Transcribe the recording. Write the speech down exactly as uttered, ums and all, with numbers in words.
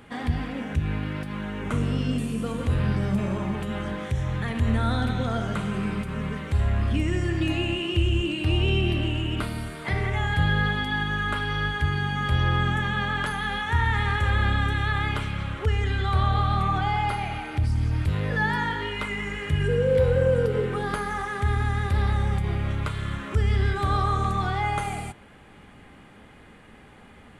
We both know I'm not what you, you need, and I will always love you. I will always.